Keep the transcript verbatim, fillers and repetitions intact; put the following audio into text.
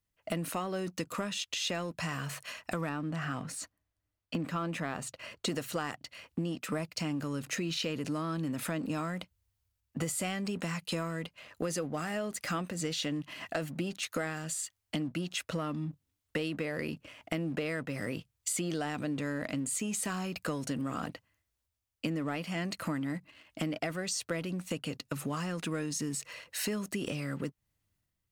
and followed the crushed shell path around the house. In contrast to the flat, neat rectangle of tree-shaded lawn in the front yard, the sandy backyard was a wild composition of beach grass and beach plum, bayberry and bearberry, sea lavender and seaside goldenrod. In the right-hand corner, an ever-spreading thicket of wild roses filled the air with